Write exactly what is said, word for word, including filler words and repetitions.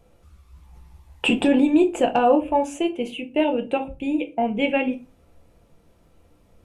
Tu te limites à offenser tes superbes torpilles en dévalisant